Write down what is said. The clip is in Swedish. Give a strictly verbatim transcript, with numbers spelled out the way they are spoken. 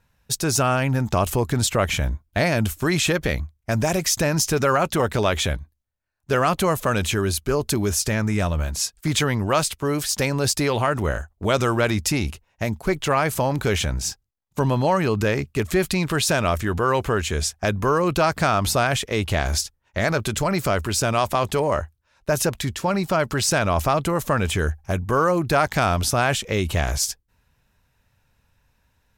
design and thoughtful construction, and free shipping, and that extends to their outdoor collection. Their outdoor furniture is built to withstand the elements, featuring rust-proof stainless steel hardware, weather-ready teak, and quick-dry foam cushions. For Memorial Day, get fifteen percent off your Burrow purchase at burrow.com slash ACAST and up to twenty-five percent off outdoor. That's up to twenty-five percent off outdoor furniture at burrow.com slash ACAST.